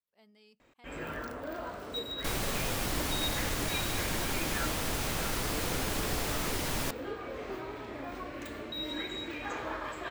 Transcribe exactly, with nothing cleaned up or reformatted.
and they had